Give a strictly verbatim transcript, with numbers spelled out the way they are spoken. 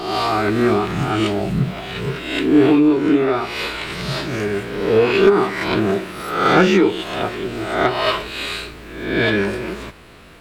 にはあの日本の国が、えー、大きなあの舵を切ったというんですか、えー